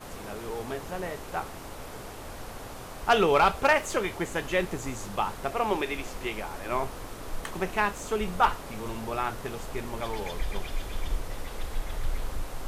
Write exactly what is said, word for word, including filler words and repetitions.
Sì, l'avevo mezza letta. Allora, apprezzo che questa gente si sbatta, però mo me devi spiegare, no? Come cazzo li batti con un volante lo schermo capovolto?